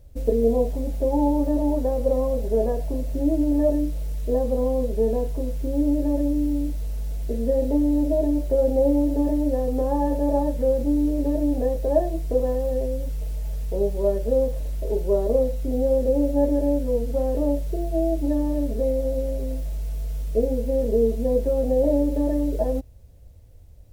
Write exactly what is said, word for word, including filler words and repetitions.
Primo couteau, la branche de la coutinerie, la branche de la coutinerie. Zelinerie, tonnerie, la madre, jodinerie, maîtresse sauvage. On voit, on voit rossignoler, on voit rossignoler. Et je les ai donné l'oreille à